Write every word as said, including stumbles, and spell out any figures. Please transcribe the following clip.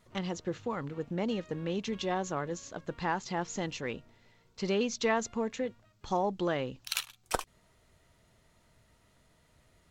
and has performed with many of the major jazz artists of the past half-century. Today's jazz portrait, Paul Bley.